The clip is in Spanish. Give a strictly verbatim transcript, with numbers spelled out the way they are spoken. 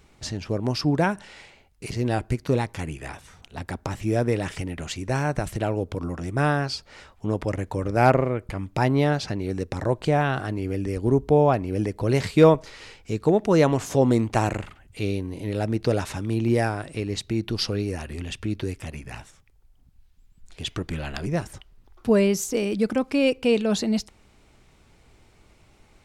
en su hermosura es en el aspecto de la caridad, la capacidad de la generosidad, de hacer algo por los demás. Uno puede recordar campañas a nivel de parroquia, a nivel de grupo, a nivel de colegio. Eh, ¿Cómo podíamos fomentar en, en el ámbito de la familia el espíritu solidario, el espíritu de caridad, que es propio de la Navidad? Pues eh, yo creo que, que los en este